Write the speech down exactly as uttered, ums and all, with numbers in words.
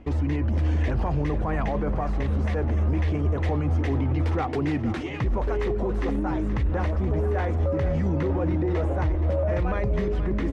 Sunyebi, and Fahono Kwaya Oberpass to Sebi, making a community or the crap on Yebi. If I catch your coat your size, that's to decide. If you, nobody there your side, and mind you to be